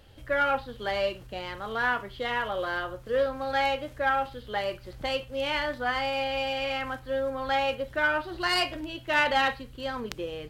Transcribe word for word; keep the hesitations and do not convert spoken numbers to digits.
Across his leg, cantilever, shallow, threw my leg across his leg, says take me as I am. I threw my leg across his leg and he cried out, you kill me dead.